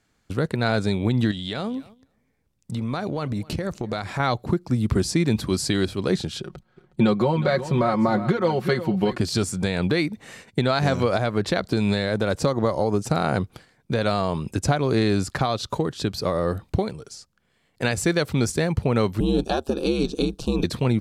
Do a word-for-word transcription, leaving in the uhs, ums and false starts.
recognizing when you're young, you might want to be careful about how quickly you proceed into a serious relationship. You know, going back to my, my good old faithful book, It's Just a Damn Date. You know, I have yeah. a I have a chapter in there that I talk about all the time that um the title is College Courtships Are Pointless. And I say that from the standpoint of when you're at that age, eighteen to twenty,